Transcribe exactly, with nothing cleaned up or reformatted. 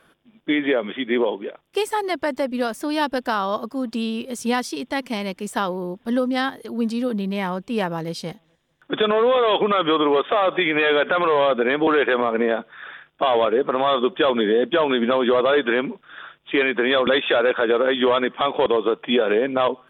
ပေးစရာမရှိသေးပါဘူးဗျကိစ္စနဲ့ပတ်သက်ပြီးတော့အစိုးရဘက်ကရောအခုဒီရရှိအသက်ခံရတဲ့ကိစ္စကိုဘယ်လိုများဝန်ကြီးတို့အနေနဲ့ရောသိရပါလဲရှင်ကျွန်တော်တို့ကတော့ခုနပြောသလိုစအသိကနေကတမတော်ကသတင်းပို့တဲ့အထက်မှာကနေကပါပါတယ်ပထမဆုံးပျောက်နေတယ်ပျောက်နေပြီးတော့ရွာသားတွေသတင်းစီကနေသတင်းရောက်လိုက်ရှာတဲ့ခါကျတော့အဲရွာနေဖမ်းခေါ်တော့ဆိုသိရတယ်နောက်